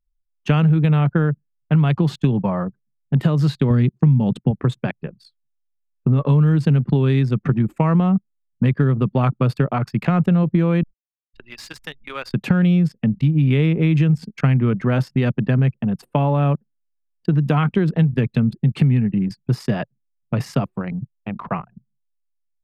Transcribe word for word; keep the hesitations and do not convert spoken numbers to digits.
John Hoogenakker and Michael Stuhlbarg, and tells the story from multiple perspectives. From the owners and employees of Purdue Pharma, maker of the blockbuster OxyContin opioid, to the assistant U S attorneys and D E A agents trying to address the epidemic and its fallout, to the doctors and victims in communities beset by suffering and crime.